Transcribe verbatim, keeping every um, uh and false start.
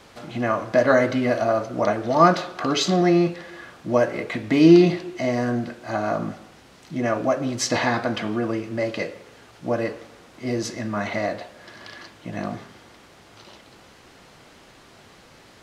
you know, a better idea of what I want personally, what it could be, and um, you know, what needs to happen to really make it what it is in my head, you know.